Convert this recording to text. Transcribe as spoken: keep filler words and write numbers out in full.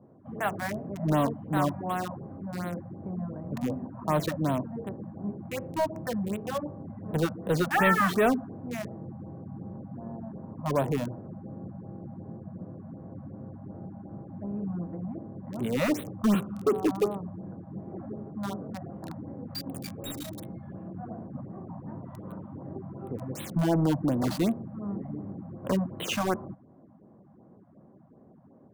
Stop, right? No, no. Stop while you're stimulating. Okay. How's it now? You poke the needle. Is it, is it ah! painful still? Yes. How about here? Are you moving it? Yes. Oh. Not okay, small movement, you see? Mm. And short